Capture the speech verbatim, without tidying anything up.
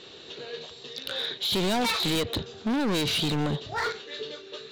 сериал след новые фильмы